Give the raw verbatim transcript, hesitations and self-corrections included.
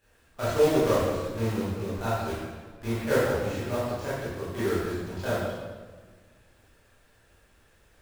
I told the brothers to lead them from the passage, being careful he should not detect it for fear of his contempt.